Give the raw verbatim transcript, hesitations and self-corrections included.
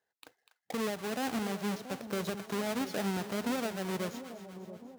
Col·labora amb els inspectors actuaris en matèria de valoració.